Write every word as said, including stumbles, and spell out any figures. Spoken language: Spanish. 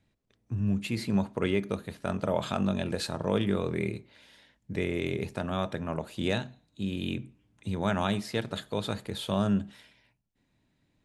muchísimos proyectos que están trabajando en el desarrollo de, de esta nueva tecnología y, y bueno, hay ciertas cosas que son